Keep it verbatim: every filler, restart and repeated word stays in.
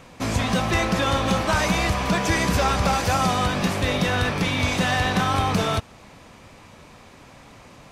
She's a victim of lies, her dreams are far gone, disfigured, beat and all the